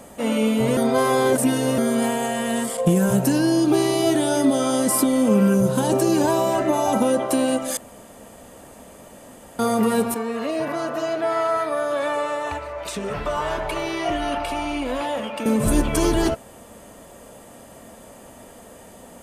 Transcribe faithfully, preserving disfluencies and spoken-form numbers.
नाज़ है या दिल मेरा मासूम हद है बहुत मोहब्बत बदनाम है छुपा के रखी है क्यों फितरत